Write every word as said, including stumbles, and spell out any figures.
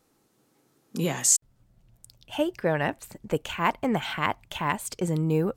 Yes. Hey grown-ups, the Cat in the Hat cast is a new